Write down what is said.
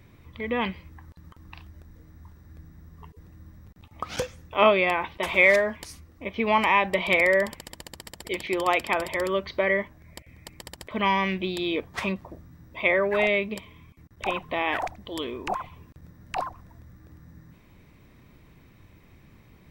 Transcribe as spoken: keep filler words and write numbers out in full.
You're done. Oh yeah, the hair. If you want to add the hair, if you like how the hair looks better, put on the pink hair wig, paint that blue.